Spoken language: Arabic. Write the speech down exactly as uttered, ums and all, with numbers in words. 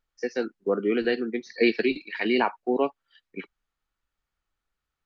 اساسا جوارديولا دايما بيمسك اي فريق يخليه يلعب كوره